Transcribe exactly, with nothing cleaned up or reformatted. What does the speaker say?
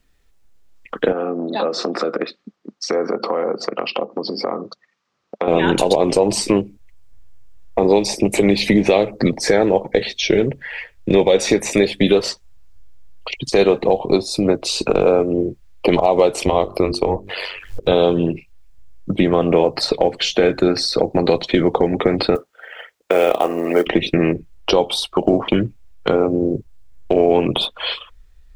Ähm, ja. Das ist uns halt echt sehr, sehr teuer jetzt in der Stadt, muss ich sagen. Ähm, ja, aber ansonsten, ansonsten finde ich, wie gesagt, Luzern auch echt schön. Nur weiß ich jetzt nicht, wie das speziell dort auch ist mit ähm, dem Arbeitsmarkt und so. Ähm, wie man dort aufgestellt ist, ob man dort viel bekommen könnte äh, an möglichen Jobs, Berufen. Ähm, und